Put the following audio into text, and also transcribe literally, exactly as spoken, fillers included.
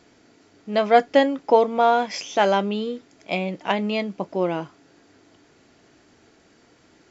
Navratan Korma Salami and Onion Pakora